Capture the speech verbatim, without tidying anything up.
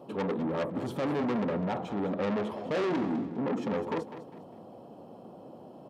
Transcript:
to one that you have, because feminine women are naturally and almost wholly emotional, of course.